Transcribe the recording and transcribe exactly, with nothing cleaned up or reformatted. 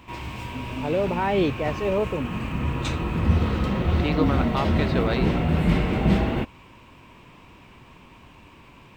Hello भाई, कैसे हो तुम? ठीक हो? मैं आप कैसे हो भाई?